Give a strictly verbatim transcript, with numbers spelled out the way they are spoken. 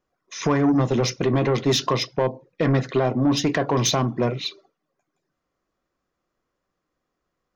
Fue uno de los primeros discos pop en mezclar música con samplers.